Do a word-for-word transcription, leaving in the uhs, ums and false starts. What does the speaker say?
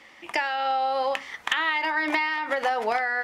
Go. I don't remember the word.